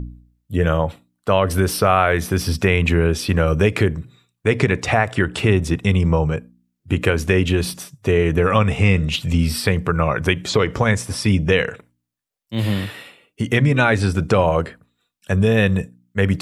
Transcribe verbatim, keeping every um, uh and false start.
you know, dogs this size, this is dangerous. You know, they could they could attack your kids at any moment because they just they they're unhinged. These Saint Bernards. They, so he plants the seed there. Mm-hmm. He immunizes the dog, and then maybe